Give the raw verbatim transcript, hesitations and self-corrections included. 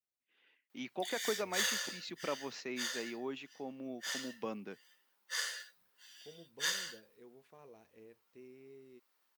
E qual que é a coisa mais difícil pra vocês aí hoje como como banda? Como banda, eu vou falar, é ter